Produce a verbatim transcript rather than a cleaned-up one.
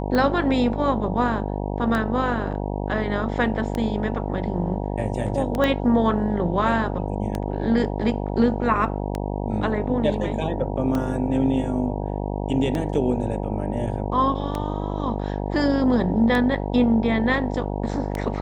แล้วมันมีพวกแบบว่าประมาณว่าอะไรนะแฟนตาซีไหมแบบหมายถึงใช่ใช่ใช่พวกเวทมนต์หรือว่าแบบอย่างเงี้ยลึกลึกลึกลับอืมอะไรพวกจะนี้ไหมคล้ายๆแบบประมาณแนวแนวอินเดียนาโจนอะไรประมาณเนี้ยครับอ๋อคือเหมือนดันอินเดียนาโจ